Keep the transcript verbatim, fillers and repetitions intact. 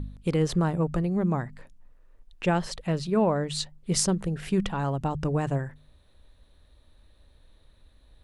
It is my opening remark, just as yours is something futile about the weather.